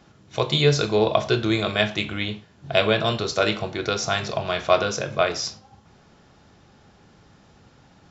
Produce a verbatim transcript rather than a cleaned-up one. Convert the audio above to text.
Forty years ago, after doing a math degree, I went on to study computer science on my father's advice.